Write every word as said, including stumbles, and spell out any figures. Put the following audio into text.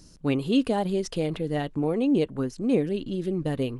When he got his canter that morning, it was nearly even betting.